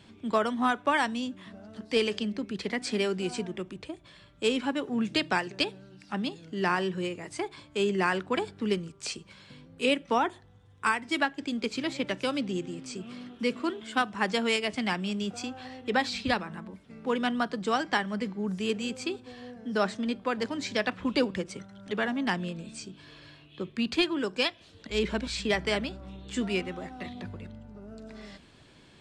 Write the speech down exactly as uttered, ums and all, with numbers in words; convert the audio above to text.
গরম হওয়ার পর আমি তেলে কিন্তু পিঠেটা ছেড়েও দিয়েছি, দুটো পিঠে। এইভাবে উল্টে পাল্টে আমি লাল হয়ে গেছে, এই লাল করে তুলে নিচ্ছি। এরপর আর যে বাকি তিনটে ছিল সেটাকেও আমি দিয়ে দিয়েছি। দেখুন সব ভাজা হয়ে গেছে, নামিয়ে নিয়েছি। এবার শিরা বানাবো। পরিমাণ মতো জল, তার মধ্যে গুড় দিয়ে দিয়েছি। দশ মিনিট পর দেখুন শিরাটা ফুটে উঠেছে। এবার আমি নামিয়ে নিয়েছি। তো পিঠেগুলোকে এইভাবে শিরাতে আমি চুবিয়ে দেবো একটা একটা করে।